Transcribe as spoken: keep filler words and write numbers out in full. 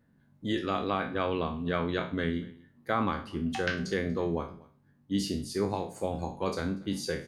熱辣辣又腍又入味，加埋甜醬正到暈。以前小學放學嗰陣必食。